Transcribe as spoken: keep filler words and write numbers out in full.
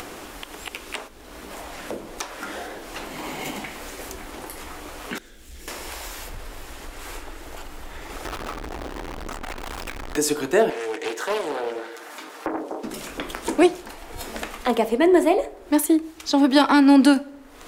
Ta secrétaire est très... Euh... Oui. Un café, mademoiselle? Merci. J'en veux bien un, non deux.